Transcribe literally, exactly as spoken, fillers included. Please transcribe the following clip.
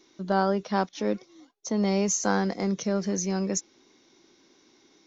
Bali captured Tenai's son and killed his youngest son.